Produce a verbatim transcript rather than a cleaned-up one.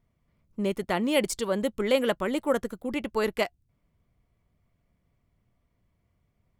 நேத்து தண்ணி அடிச்சுட்டு வந்து பிள்ளைங்கள பள்ளிக்கூடத்துக்கு கூட்டிட்டு போயிருக்க.